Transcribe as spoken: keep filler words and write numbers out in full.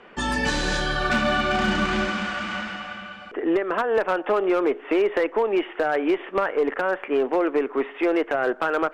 L-imħallef Antonio Mizzi se jkun jista' jisma' il-każ li jinvolvi l-kwistjoni tal-Panama